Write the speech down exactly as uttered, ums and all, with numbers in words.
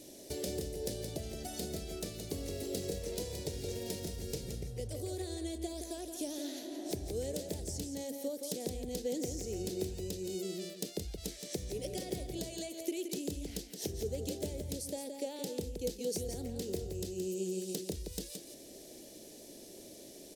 Και το χωράνε τα χαρτιά, ο έρωτας είναι φωτιά, είναι βενζίνη. Είναι καρέκλα ηλεκτρική που δεν κοιτάει ποιος θα κάει και ποιος θα μείνει.